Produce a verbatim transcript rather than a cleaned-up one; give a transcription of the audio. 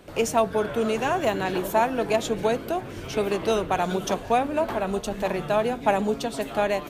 Esa oportunidad de analizar lo que ha supuesto, sobre todo para muchos pueblos, para muchos territorios, para muchos sectores